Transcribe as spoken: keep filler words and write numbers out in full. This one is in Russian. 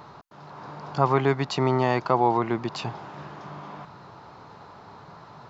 а вы любите меня и кого вы любите